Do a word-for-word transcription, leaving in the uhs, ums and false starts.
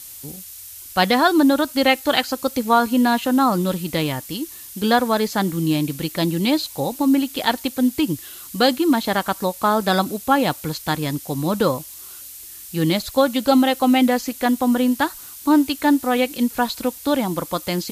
Padahal menurut Direktur Eksekutif Walhi Nasional Nur Hidayati, gelar warisan dunia yang diberikan UNESCO memiliki arti penting bagi masyarakat lokal dalam upaya pelestarian komodo. UNESCO juga merekomendasikan pemerintah menghentikan proyek infrastruktur yang berpotensi